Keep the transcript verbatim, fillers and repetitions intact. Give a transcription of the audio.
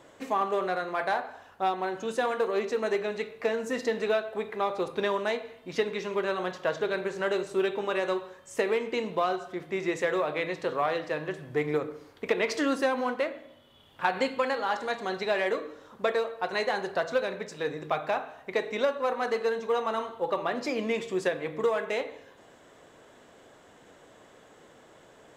ఫామ్లో ఉన్నారనమాట. మనం చూసామంటే రోహిత్ శర్మ దగ్గర నుంచి కన్సిస్టెంట్గా క్విక్ నాక్స్ వస్తూనే ఉన్నాయి. ఇషాన్ కిషన్ కూడా చాలా మంచి టచ్లో కనిపిస్తున్నాడు. Suryakumar Yadav seventeen balls fifty చేశాడు అగైనెస్ట్ రాయల్ ఛాలెంజర్స్ బెంగళూరు. ఇక నెక్స్ట్ చూసాము అంటే హార్దిక్ పాండ్యా లాస్ట్ మ్యాచ్ మంచిగా ఆడాడు, బట్ అతనైతే అంత టచ్లో కనిపించలేదు, ఇది పక్క. ఇక తిలక్ వర్మ దగ్గర నుంచి కూడా మనం ఒక మంచి ఇన్నింగ్స్ చూసాం. ఎప్పుడు అంటే